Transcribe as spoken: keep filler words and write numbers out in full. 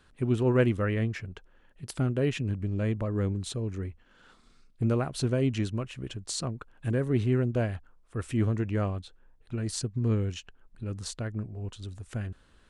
It was already very ancient. Its foundation had been laid by Roman soldiery. In the lapse of ages much of it had sunk, and every here and there, for a few hundred yards, it lay submerged below the stagnant waters of the fen.